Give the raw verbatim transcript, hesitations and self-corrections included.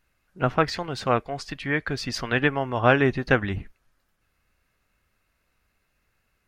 L'infraction ne sera constituée que si son élément moral est établi.